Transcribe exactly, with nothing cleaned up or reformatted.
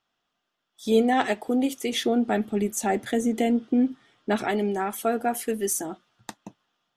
Jener erkundigt sich schon beim Polizeipräsidenten nach einem Nachfolger für Visser.